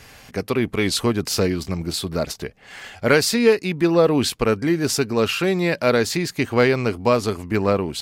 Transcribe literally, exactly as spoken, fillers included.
которые происходят в союзном государстве. Россия и Беларусь продлили соглашение о российских военных базах в Беларуси.